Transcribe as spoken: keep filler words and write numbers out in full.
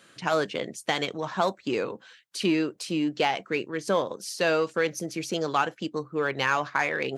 intelligence, then it will help you to to get great results. So for instance, you're seeing a lot of people who are now hiring